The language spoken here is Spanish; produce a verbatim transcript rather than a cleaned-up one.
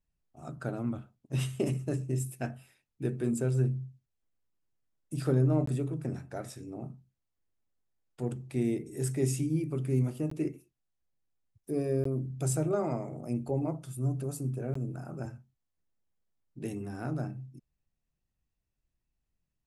Ah, caramba. Está de pensarse. Híjole, no, pues yo creo que en la cárcel, ¿no? Porque es que sí, porque imagínate, eh, pasarla en coma, pues no te vas a enterar de nada, de nada.